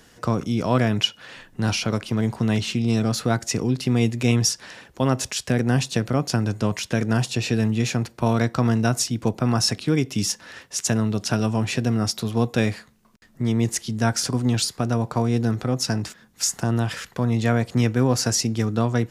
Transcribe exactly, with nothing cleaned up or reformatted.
i Orange. Na szerokim rynku najsilniej rosły akcje Ultimate Games ponad czternaście procent do czternaście przecinek siedemdziesiąt po rekomendacji Ipopema Securities z ceną docelową siedemnaście złotych. Niemiecki DAX również spadał około jeden procent. W Stanach w poniedziałek nie było sesji giełdowej.